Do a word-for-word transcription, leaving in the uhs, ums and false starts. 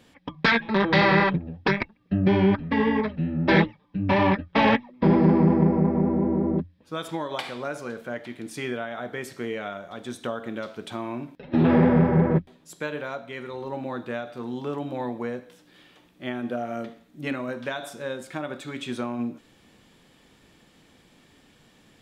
So that's more like a Leslie effect. You can see that I, I basically, uh, I just darkened up the tone. Sped it up, gave it a little more depth, a little more width. And, uh, you know, that's it's kind of a to each his own.